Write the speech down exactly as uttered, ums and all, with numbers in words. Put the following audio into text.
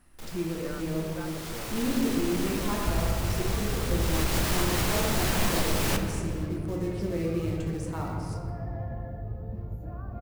Before the Q A re-entered his house.